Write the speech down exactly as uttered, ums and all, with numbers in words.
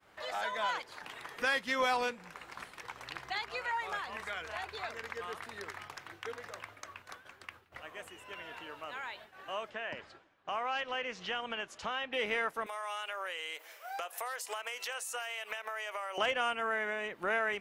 Thank you so I got much. It. Thank you, Ellen. Thank you very much. You got it. Thank you. I'm going to give this to you. Here we go. I guess he's giving it to your mother. All right. Okay. All right, ladies and gentlemen, it's time to hear from our honoree. But first, let me just say, in memory of our late honorary